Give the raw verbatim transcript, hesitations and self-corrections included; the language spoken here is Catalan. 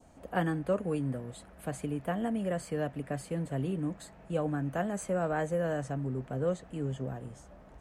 en entorn Windows, facilitant la migració d'aplicacions a Linux i augmentant la seva base de desenvolupadors i usuaris.